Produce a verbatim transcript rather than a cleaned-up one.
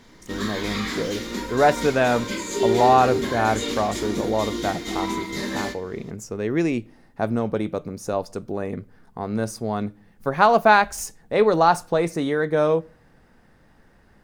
And that one's good. The rest of them, a lot of bad crossers, a lot of bad passes from Cavalry. And so they really have nobody but themselves to blame on this one. For Halifax, they were last place a year ago.